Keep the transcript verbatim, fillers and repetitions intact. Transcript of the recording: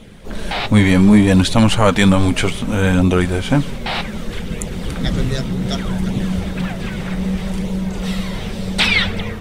Muy bien, muy bien. Estamos abatiendo a muchos eh, androides, ¿eh? Aprendí a apuntar.